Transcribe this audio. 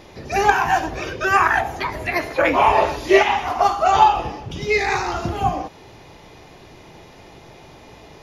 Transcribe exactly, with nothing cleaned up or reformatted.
Straight. Oh, yeah! Oh, yeah!